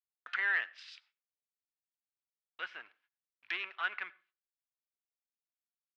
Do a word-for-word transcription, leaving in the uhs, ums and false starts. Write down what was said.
Parents. Listen, being uncom...